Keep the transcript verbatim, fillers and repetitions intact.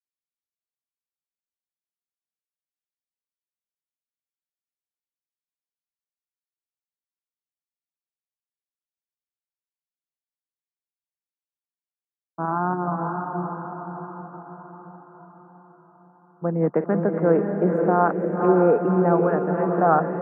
Bueno, yo te cuento que hoy estaba eh, inaugurando en el trabajo